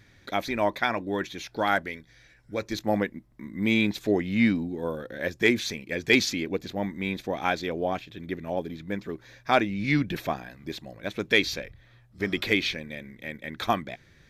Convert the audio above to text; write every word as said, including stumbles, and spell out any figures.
I've seen all kind of words describing what this moment means for you, or as they've seen, as they see it, what this moment means for Isaiah Washington, given all that he's been through. How do you define this moment? That's what they say, vindication and, and, and comeback.